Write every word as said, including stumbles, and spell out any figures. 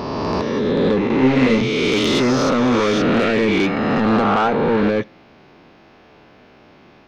Some was buried and the bar owner